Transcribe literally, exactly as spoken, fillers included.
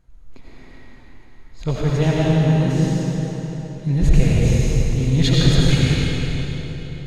So for example, in this, in this case, the initial consumption